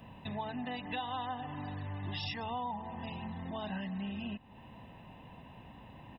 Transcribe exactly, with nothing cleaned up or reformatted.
One day God will show me what I need.